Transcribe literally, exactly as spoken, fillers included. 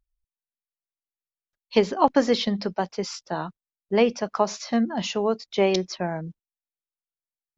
His opposition to Batista later cost him a short jail term.